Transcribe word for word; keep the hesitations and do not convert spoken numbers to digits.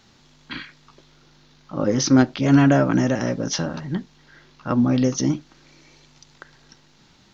अब यसमा क्यानाडा भनेर आएको छ हैन। अब मैले चाहिँ